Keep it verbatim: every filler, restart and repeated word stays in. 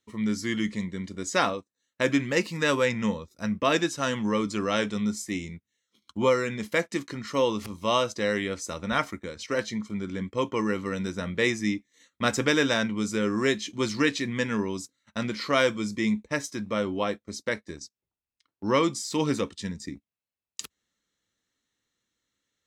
from the Zulu kingdom to the south had been making their way north, and by the time Rhodes arrived on the scene, were in effective control of a vast area of southern Africa, stretching from the Limpopo River and the Zambezi. Matabeleland was a rich was rich in minerals, and the tribe was being pestered by white prospectors. Rhodes saw his opportunity.